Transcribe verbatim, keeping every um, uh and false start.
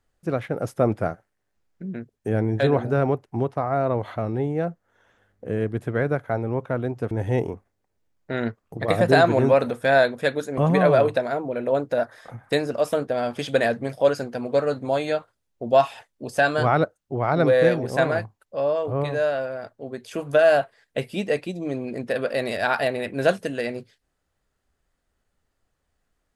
انزل عشان استمتع. مم. يعني دي حلو ده. لوحدها مت- متعة روحانية، آه، بتبعدك عن الواقع اللي انت في نهائي. مم. اكيد فيها وبعدين تامل بننزل. برضه، فيها فيها جزء من كبير قوي قوي اه. تامل، اللي هو انت تنزل اصلا انت ما فيش بني ادمين خالص، انت مجرد ميه وبحر وسماء وعلى وعالم و... تاني. وسمك اه. اه اه. وكده، وبتشوف بقى. اكيد اكيد من انت بقى- يعني ع- يعني نزلت ال... يعني